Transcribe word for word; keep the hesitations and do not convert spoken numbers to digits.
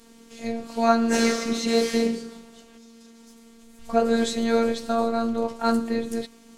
En Juan diecisiete, cuando el Señor estaba orando antes de